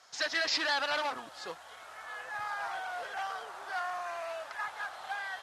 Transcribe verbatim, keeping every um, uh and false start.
Se ci riuscirei per la Roma Ruzzo.